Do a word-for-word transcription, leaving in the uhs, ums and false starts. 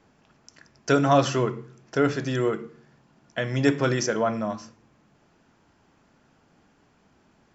Turnhouse Road, Turf City Road and Mediapolis at One North.